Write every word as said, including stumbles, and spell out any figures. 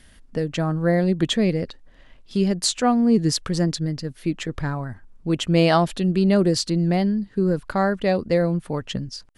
Though John rarely betrayed it, he had strongly this presentiment of future power, which may often be noticed in men who have carved out their own fortunes.